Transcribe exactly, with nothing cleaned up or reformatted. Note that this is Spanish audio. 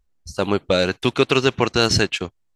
Está muy padre. ¿Tú qué otros deportes has hecho?